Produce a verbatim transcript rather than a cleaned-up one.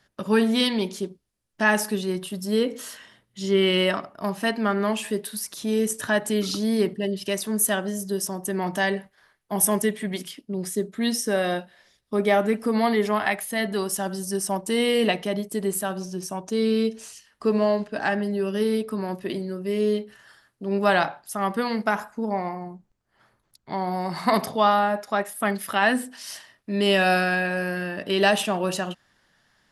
relié, mais qui est pas ce que j'ai étudié. J'ai, en fait, maintenant, je fais tout ce qui est stratégie et planification de services de santé mentale en santé publique. Donc, c'est plus euh, regarder comment les gens accèdent aux services de santé, la qualité des services de santé, comment on peut améliorer, comment on peut innover. Donc, voilà, c'est un peu mon parcours en, en, en trois, trois, cinq phrases. Mais, euh, et là, je suis en recherche.